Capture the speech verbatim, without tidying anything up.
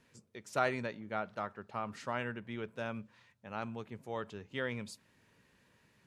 exciting that you got Doctor Tom Schreiner to be with them, and I'm looking forward to hearing him